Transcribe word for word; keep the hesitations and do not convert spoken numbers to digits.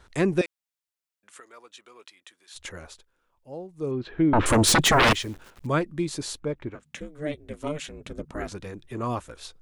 and they from eligibility to this trust. All those who, from situation, might be suspected of too great devotion to the President in office.